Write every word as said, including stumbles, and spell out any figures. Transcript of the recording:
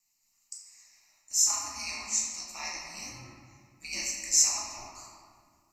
De saterdei dat wij er weer, wie het gezellig ook.